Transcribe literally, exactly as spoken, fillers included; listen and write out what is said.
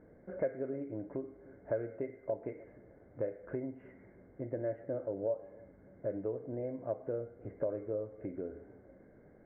This category includes heritage orchids that clinch international awards and those named after historical figures.